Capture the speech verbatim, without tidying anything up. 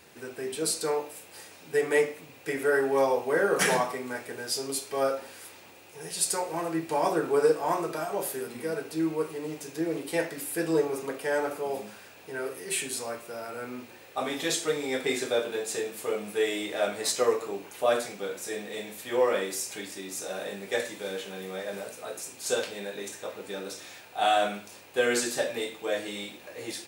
that they just don't, they may be very well aware of locking mechanisms, but they just don't want to be bothered with it on the battlefield. You got to do what you need to do, and you can't be fiddling with mechanical, you know, issues like that. And I mean, just bringing a piece of evidence in from the um, historical fighting books in, in Fiore's treatise, uh, in the Getty version anyway, and that's, that's certainly in at least a couple of the others, um, there is a technique where he, he's